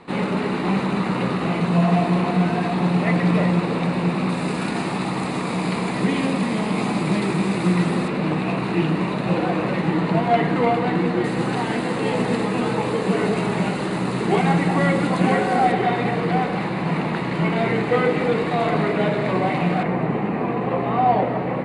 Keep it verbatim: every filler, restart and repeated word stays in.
When I refer to the star, that's the right side.